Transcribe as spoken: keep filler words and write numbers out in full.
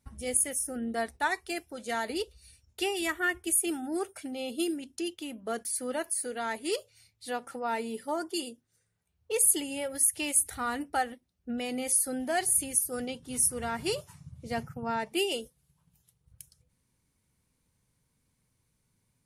जैसे सुंदरता के पुजारी के यहाँ किसी मूर्ख ने ही मिट्टी की बदसूरत सुराही रखवाई होगी, इसलिए उसके स्थान पर मैंने सुंदर सी सोने की सुराही रखवा दी।